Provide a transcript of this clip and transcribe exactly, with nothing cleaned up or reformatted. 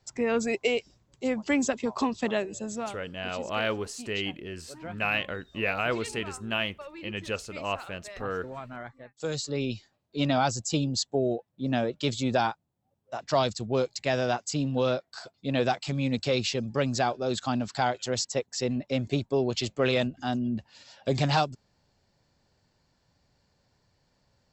skills. It, it it brings up your confidence as well. That's right. Now Iowa State is nine, or yeah, Iowa State is ninth in adjusted offense per. Firstly, you know, as a team sport, you know, it gives you that that drive to work together, that teamwork, you know, that communication brings out those kind of characteristics in in people, which is brilliant and and can help.